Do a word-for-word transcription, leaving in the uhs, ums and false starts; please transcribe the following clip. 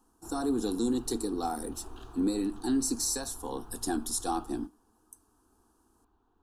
thought he was a lunatic at large and made an unsuccessful attempt to stop him.